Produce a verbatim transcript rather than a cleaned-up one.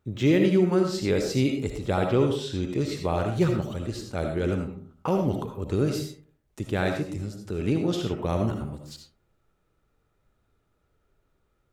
J N U منٛز سیٲسی احتجاجو سۭتۍ ٲسۍ واریاہ مخلص طالب علم اوٕ مۄکھٕ ادٲسۍ تِکیازِ تِہنٛز تعلیٖم ٲس رُکاونہٕ آمٕژ۔